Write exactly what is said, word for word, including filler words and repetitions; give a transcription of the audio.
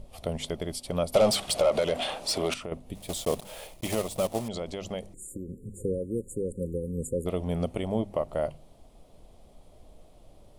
в том числе тридцать иностранцев, пострадали свыше пятисот. Еще раз напомню, задержанный человек связан с взрывами напрямую пока